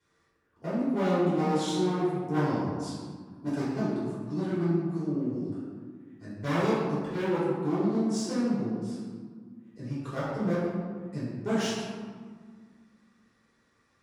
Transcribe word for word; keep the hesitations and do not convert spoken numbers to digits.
Underground will serve bronze with a hilt of glittering gold, and borrowed a pair of golden sandals, and he caught them up and burst